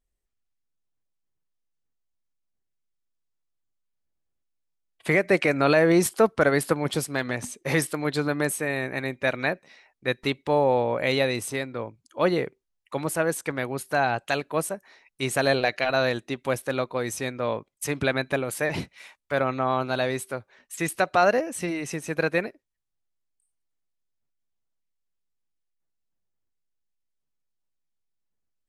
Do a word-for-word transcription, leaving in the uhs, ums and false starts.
Fíjate que no la he visto, pero he visto muchos memes. He visto muchos memes en, en internet de tipo ella diciendo, oye, ¿cómo sabes que me gusta tal cosa? Y sale la cara del tipo este loco diciendo, simplemente lo sé, pero no, no la he visto. ¿Sí está padre? ¿Sí, sí, sí entretiene?